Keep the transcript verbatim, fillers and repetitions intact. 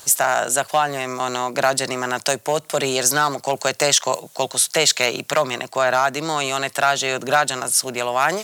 Zahvaljujem ono, građanima na toj potpori jer znamo koliko je teško, koliko su teške i promjene koje radimo i one traže i od građana za sudjelovanje.